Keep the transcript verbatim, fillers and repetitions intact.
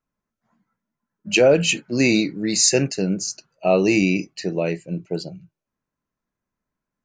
Judge Lee resentenced Ali to life in prison.